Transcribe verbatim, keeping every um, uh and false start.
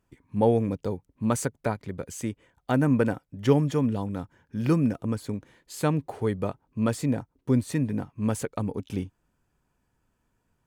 ꯃꯑꯣꯡ ꯃꯇꯧ ꯃꯁꯛ ꯇꯥꯛꯂꯤꯕ ꯑꯁꯤ ꯑꯅꯝꯕꯅ ꯖꯣꯝ ꯖꯣꯝ ꯂꯥꯎꯅ ꯂꯨꯝꯅ ꯑꯃꯁꯨꯡ ꯁꯝ ꯈꯣꯏꯕ ꯃꯁꯤꯅ ꯄꯨꯟꯁꯤꯟꯗꯨꯅ ꯃꯁꯛ ꯑꯃ ꯎꯠꯂꯤ꯫